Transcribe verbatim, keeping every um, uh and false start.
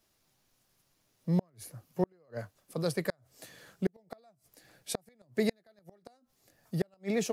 Μάλιστα. Πολύ ωραία. Φανταστικά. Λοιπόν, καλά. Σ' αφήνω. Πήγαινε, κάνε βόλτα για να μιλήσω